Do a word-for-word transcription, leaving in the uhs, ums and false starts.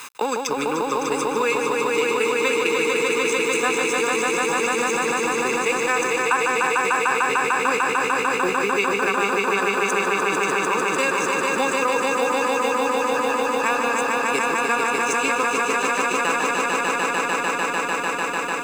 ocho minutos después,